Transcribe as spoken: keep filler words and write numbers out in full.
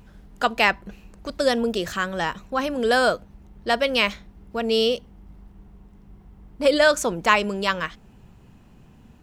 กับแกบกูเตือนมึงกี่ครั้งแล้วว่าให้มึงเลิกแล้วเป็นไงวันนี้ได้เลิกสมใจมึงยังอะ